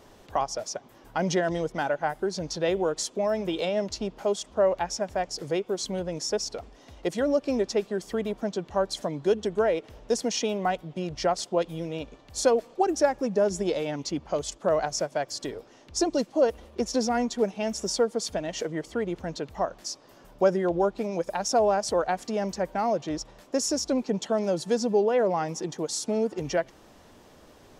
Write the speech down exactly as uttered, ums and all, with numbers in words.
processing. I'm Jeremy with MatterHackers, and today we're exploring the A M T PostPro S F X Vapor Smoothing System. If you're looking to take your three D printed parts from good to great, this machine might be just what you need. So what exactly does the A M T PostPro S F X do? Simply put, it's designed to enhance the surface finish of your three D printed parts. Whether you're working with S L S or F D M technologies, this system can turn those visible layer lines into a smooth injection.